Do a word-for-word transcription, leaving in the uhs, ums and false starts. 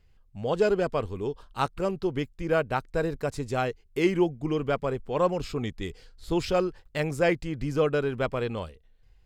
মজার ব্যাপার হল, আক্রান্ত ব্যক্তিরা ডাক্তারের কাছে যায় এই রোগগুলোর ব্যাপারে পরামর্শ নিতে, সোশ্যাল অ্যাংজাইটি ডিসঅর্ডারের ব্যাপারে নয়